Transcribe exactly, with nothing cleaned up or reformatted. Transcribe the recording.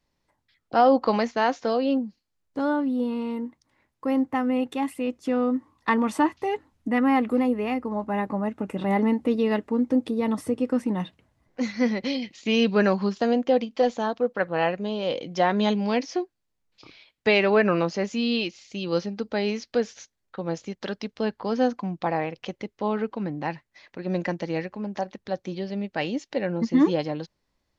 Pau, ¿cómo estás? ¿Todo bien? Todo bien. Cuéntame, ¿qué has hecho? ¿Almorzaste? Dame alguna idea como para comer, porque realmente llega el punto en que ya no sé qué cocinar. Sí, bueno, justamente ahorita estaba por prepararme ya mi almuerzo, pero bueno, no sé si, si vos en tu país pues comeste otro tipo de cosas como para ver qué te puedo recomendar, porque me encantaría recomendarte platillos de mi país, pero no sé Ujú. si allá los...